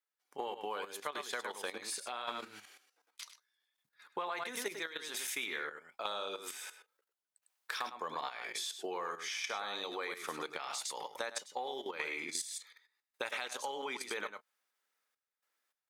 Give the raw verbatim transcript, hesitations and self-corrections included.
Oh boy, there's probably several things. Um, well, I do think there is a fear of compromise or shying away from the gospel. That's always, that has always been a